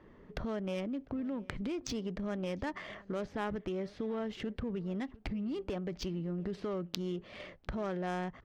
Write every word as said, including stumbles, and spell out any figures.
토네 니 꾸루 근데 지기 토네다 로사브데 수와 슈투비나 균이 덴버지 용규소기 토라